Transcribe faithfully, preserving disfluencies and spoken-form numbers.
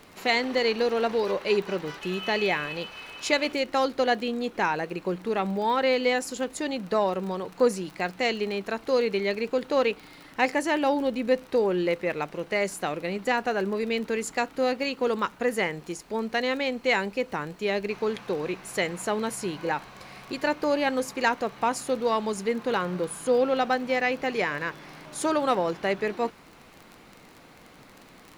difendere il loro lavoro e i prodotti italiani. Ci avete tolto la dignità, l'agricoltura muore e le associazioni dormono. Così i cartelli nei trattori degli agricoltori al casello uno di Bettolle per la protesta organizzata dal Movimento Riscatto Agricolo, ma presenti spontaneamente anche tanti agricoltori senza una sigla. I trattori hanno sfilato a passo d'uomo sventolando solo la bandiera italiana. Solo una volta e per poco